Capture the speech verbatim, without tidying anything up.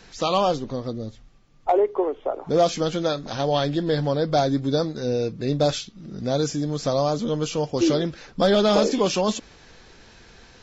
سلام عرض می‌کنم خدمتتون. علیکم السلام. ببخشید من چون هماهنگی مهمانای بعدی بودم به این بخش نرسیدیم و سلام عرض می‌کنم به شما. خوشحالیم. من یادم هست که با شما